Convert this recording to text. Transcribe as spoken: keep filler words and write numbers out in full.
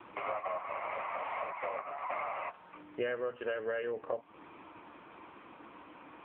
Yeah, roger that, Ray, all cop.